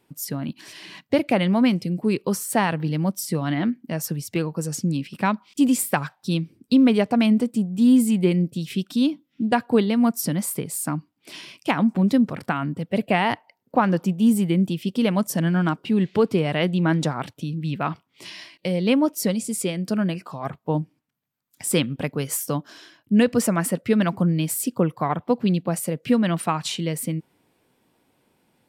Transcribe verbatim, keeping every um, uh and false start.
emozioni, perché nel momento in cui osservi l'emozione, adesso vi spiego cosa significa, ti distacchi, immediatamente ti disidentifichi da quell'emozione stessa, che è un punto importante, perché quando ti disidentifichi l'emozione non ha più il potere di mangiarti viva. Eh, le emozioni si sentono nel corpo, sempre questo. Noi possiamo essere più o meno connessi col corpo, quindi può essere più o meno facile sentire